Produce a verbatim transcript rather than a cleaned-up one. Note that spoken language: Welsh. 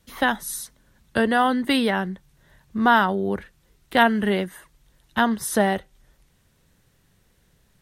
Cymdeithas yno yn fuan, mawr, ganrif, amser.